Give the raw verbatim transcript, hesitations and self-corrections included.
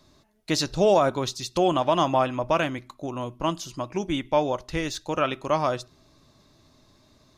Keset hooaega ostis toona vanamaailma paremikku kuulunud Prantsusmaa klubi Power Thes korraliku raha eest